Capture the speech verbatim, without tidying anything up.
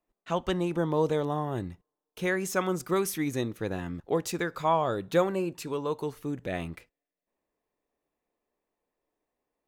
Help a neighbor mow their lawn. Carry someone's groceries in for them or to their car. Donate to a local food bank.